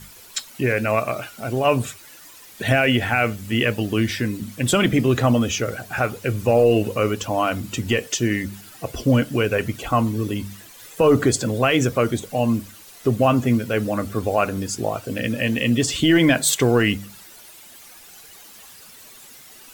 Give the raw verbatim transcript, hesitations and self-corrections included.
Yeah, no, I, I love how you have the evolution, and so many people who come on the show have evolved over time to get to a point where they become really focused and laser focused on the one thing that they want to provide in this life. And, and, and, and just hearing that story